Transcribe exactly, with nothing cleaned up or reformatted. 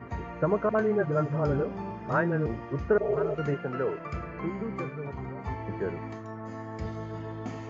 సమకాలీన గ్రంథాలలో ఆయనను ఉత్తర భారతదేశంలో హిందూ చక్రవర్తిగా గుర్తించారు.